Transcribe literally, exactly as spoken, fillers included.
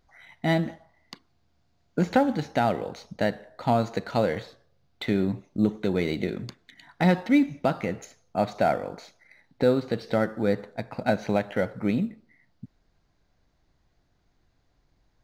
And let's start with the style rules that cause the colors to look the way they do. I have three buckets of style rules. Those that start with a, a selector of green,